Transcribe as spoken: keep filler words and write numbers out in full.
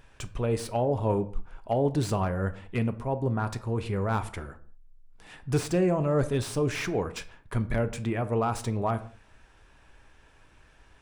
to place all hope, all desire in a problematical hereafter. The stay on earth is so short compared to the everlasting life